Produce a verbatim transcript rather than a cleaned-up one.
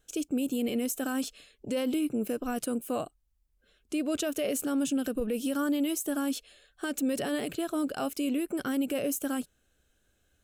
Medien in Österreich der Lügenverbreitung vor. Die Botschaft der Islamischen Republik Iran in Österreich hat mit einer Erklärung auf die Lügen einiger Österreicher